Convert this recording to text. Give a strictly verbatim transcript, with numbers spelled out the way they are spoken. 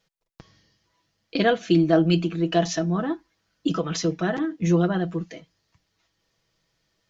Era el fill del mític Ricard Zamora i, com el seu pare, jugava de porter.